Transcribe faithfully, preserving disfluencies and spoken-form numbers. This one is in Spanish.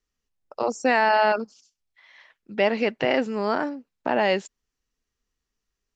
O sea, ver gente desnuda para eso.